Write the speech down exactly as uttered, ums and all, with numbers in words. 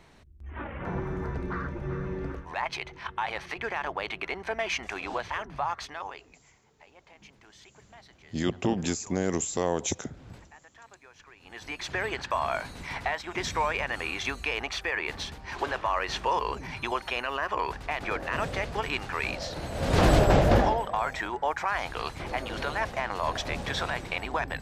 Ratchet, I have figured out a way to get information to you without Vox knowing. Pay attention to secret messages. YouTube, Disney, русалочка. At the top of your screen is the experience bar. As you destroy enemies, you gain experience. When the bar is full, you will gain a level, and your nanotech will increase. Hold R two or triangle, and use the left analog stick to select any weapon.